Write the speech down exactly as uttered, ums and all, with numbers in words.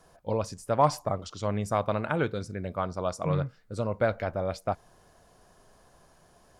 olla sit sitä vastaan, koska se on niin saatanan älytön se niiden kansalaisaloite, mm. ja se on ollut pelkkää tällaista